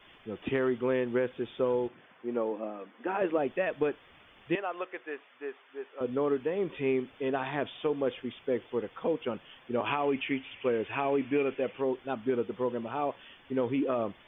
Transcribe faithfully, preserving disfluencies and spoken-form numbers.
You know, Terry Glenn, rest his soul. You know, uh, guys like that. But then I look at this this this uh, Notre Dame team, and I have so much respect for the coach on, you know, how he treats his players, how he built up that pro, not built up the program, but how, you know, he um,